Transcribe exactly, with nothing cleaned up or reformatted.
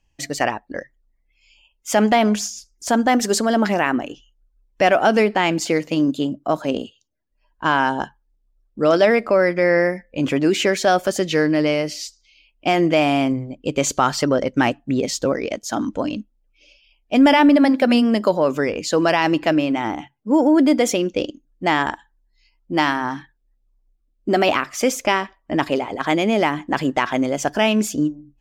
ko sa Rappler. Sometimes, sometimes gusto mo lang makiramay. Pero other times you're thinking, okay, uh, roll a recorder, introduce yourself as a journalist, and then it is possible it might be a story at some point. And marami naman kaming nagko-cover eh. So marami kami na who, who did the same thing. Na, na, na may access ka, na nakilala ka na nila, nakita ka nila sa crime scene.